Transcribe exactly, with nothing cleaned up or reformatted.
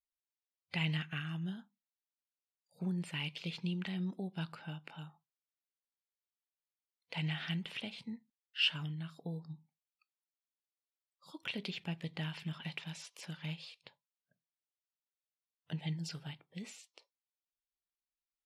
Deine Arme ruhen seitlich neben deinem Oberkörper. Deine Handflächen schauen nach oben. Ruckle dich bei Bedarf noch etwas zurecht. Und wenn du soweit bist,